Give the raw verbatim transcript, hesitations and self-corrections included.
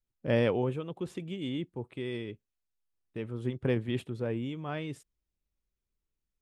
É, hoje eu não consegui ir porque teve os imprevistos aí, mas